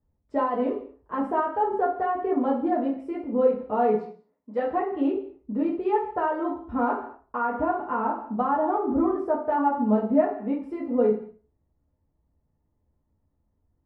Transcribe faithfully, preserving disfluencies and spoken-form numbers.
चारिम आ सातम सप्ताह के मध्य विकसित होइत अछि, जखन कि द्वितीयक तालुक फाँक आठम आ बारहम भ्रूण सप्ताहक मध्य विकसित होइत